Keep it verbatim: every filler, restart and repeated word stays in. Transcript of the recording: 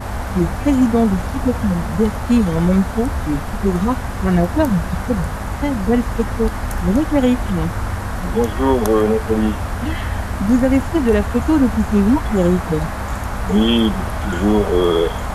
Le président de Photographes décrit en même temps que les photographes amateurs ont fait de très belles photos. Bonjour Thierry. Bonjour euh, Nathalie. Vous avez fait de la photo depuis toujours, Thierry? Oui, toujours. Euh...